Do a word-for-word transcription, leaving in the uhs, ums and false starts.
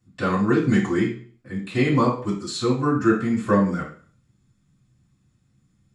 down rhythmically and came up with the silver dripping from them.